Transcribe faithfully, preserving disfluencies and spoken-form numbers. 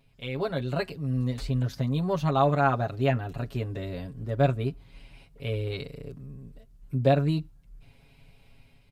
Eh, bueno, el Requiem, si nos ceñimos a la obra verdiana, el Requiem de, de Verdi, eh, Verdi